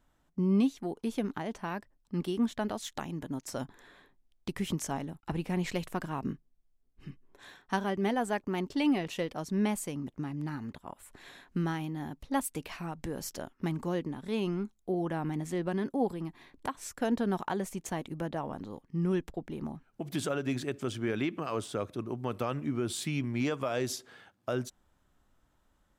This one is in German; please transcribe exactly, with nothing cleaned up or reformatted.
Nicht, wo ich im Alltag einen Gegenstand aus Stein benutze. Die Küchenzeile, aber die kann ich schlecht vergraben. Hm. Harald Meller sagt, mein Klingelschild aus Messing mit meinem Namen drauf. Meine Plastikhaarbürste, mein goldener Ring oder meine silbernen Ohrringe. Das könnte noch alles die Zeit überdauern, so null Problemo. Ob das allerdings etwas über ihr Leben aussagt und ob man dann über sie mehr weiß als